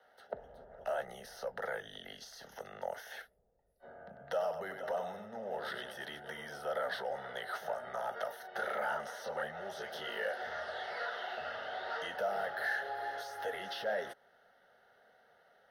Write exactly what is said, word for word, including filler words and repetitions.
Они собрались вновь, дабы помножить ряды зараженных фанатов трансовой музыки. Итак, встречайте